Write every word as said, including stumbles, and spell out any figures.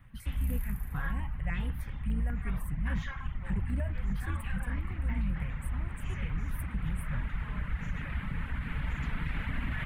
시티의 각과 라이트 빌러 깁스는 바로 이런 도시 자전거 문화에 대해서 책을 쓰기도 했습니다.